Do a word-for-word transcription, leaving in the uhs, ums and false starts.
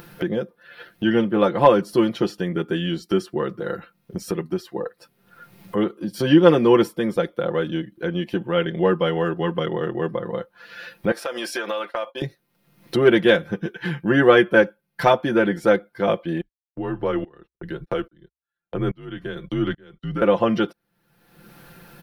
it, you're going to be like, oh, it's so interesting that they use this word there instead of this word. Or, so you're going to notice things like that, right? You and you keep writing word by word, word by word, word by word. Next time you see another copy, do it again. Rewrite that, copy that exact copy, word by word, again, typing it. And then do it again, do it again. Do that a hundred times.